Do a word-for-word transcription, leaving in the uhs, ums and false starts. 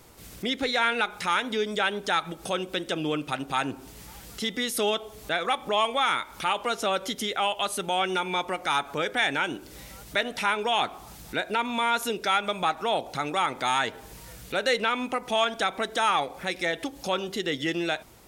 มีพยานหลักฐานยืนยันจากบุคคลเป็นจำนวนพันๆที่พิสูจน์และรับรองว่าข่าวประเสริฐที่ที แอล ออสบอร์นนำมาประกาศเผยแพร่นั้นเป็นทางรอดและนำมาซึ่งการบำบัดโรคทางร่างกายและได้นำพระพรจากพระเจ้าให้แก่ทุกคนที่ได้ยินและ